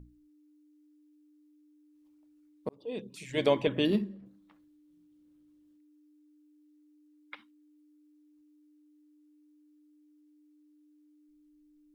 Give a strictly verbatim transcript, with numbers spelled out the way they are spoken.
Ok, tu jouais dans quel pays?